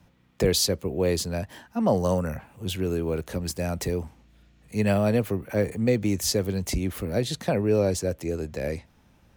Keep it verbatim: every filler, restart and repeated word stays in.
their separate ways. And I, I'm a loner, was really what it comes down to. You know, I never, I, maybe it's evident to you. For I just kind of realized that the other day.